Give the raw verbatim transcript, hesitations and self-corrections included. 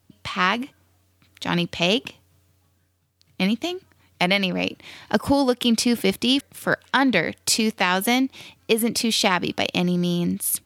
Pag? Johnny Peg? Anything? At any rate, a cool-looking two fifty for under two thousand dollars isn't too shabby by any means.